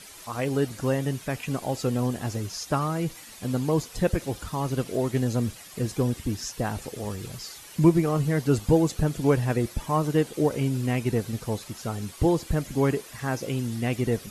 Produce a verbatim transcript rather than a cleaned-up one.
eyelid gland infection, also known as a stye, and the most typical causative organism is going to be Staph aureus. Moving on here, does bullous pemphigoid have a positive or a negative Nikolsky sign? Bullous pemphigoid has a negative